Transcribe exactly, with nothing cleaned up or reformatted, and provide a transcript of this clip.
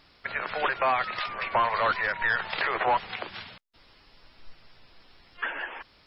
To the forty box, respond with R T F here, two with one.